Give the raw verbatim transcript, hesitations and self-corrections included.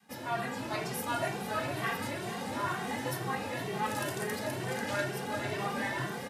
How would you like to smell it? You don't even have to. Um, at this point, you're going to be on the winners of the regardless of whether you want it or not.